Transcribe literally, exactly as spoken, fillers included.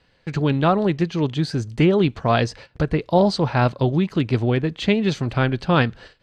To win not only Digital Juice's daily prize, but they also have a weekly giveaway that changes from time to time.